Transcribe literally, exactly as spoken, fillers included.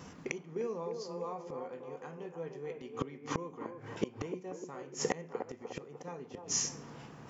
It will also offer a new undergraduate degree program in data science and artificial intelligence.